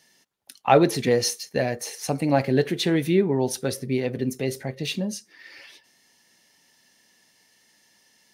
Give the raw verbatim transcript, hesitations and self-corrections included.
I would suggest that something like a literature review, we're all supposed to be evidence-based practitioners,